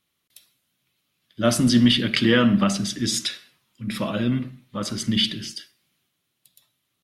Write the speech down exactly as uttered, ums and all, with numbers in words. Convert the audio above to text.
Lassen Sie mich erklären, was es ist, und vor allem, was es nicht ist.